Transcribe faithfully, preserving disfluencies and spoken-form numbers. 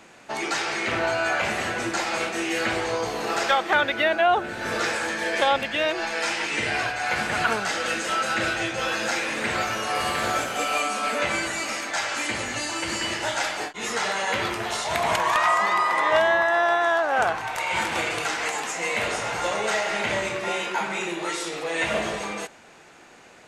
Y'all count again now? Count again?